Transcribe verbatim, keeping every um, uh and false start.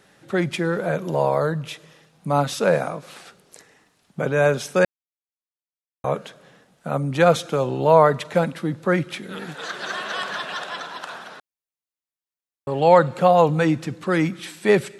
preacher at large myself. But as things out, I'm just a large country preacher. The Lord called me to preach fifty